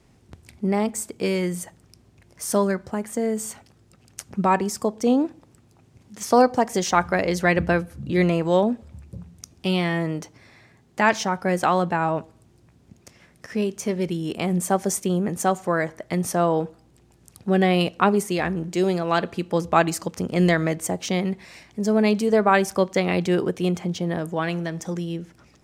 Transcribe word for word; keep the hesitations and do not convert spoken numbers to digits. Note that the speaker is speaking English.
Next is solar plexus body sculpting. The solar plexus chakra is right above your navel, and that chakra is all about creativity and self-esteem and self-worth. And so when I, obviously I'm doing a lot of people's body sculpting in their midsection. And so when I do their body sculpting, I do it with the intention of wanting them to leave